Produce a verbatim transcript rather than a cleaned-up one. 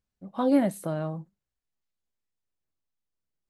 확인했어요.